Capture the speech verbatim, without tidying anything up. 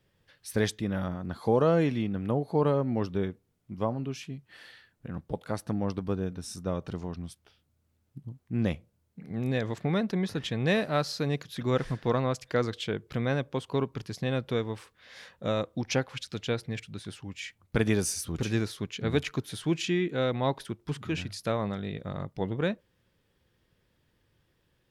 срещи на, на хора или на много хора, може да е двама души. Подкаста може да бъде да създава тревожност. Не. Не, в момента мисля, че не. Аз, ние като си говорихме по-рано, аз ти казах, че при мен е по-скоро притеснението е в а, очакващата част нещо да се случи. Преди да се случи. Преди да се случи. А вече като се случи, а, малко се отпускаш да. И ти става, нали, а, по-добре.